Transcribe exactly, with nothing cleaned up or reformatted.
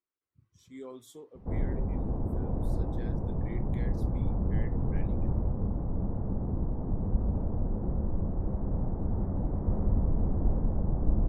She also appeared in films such as "The Great Gatsby" and "Brannigan".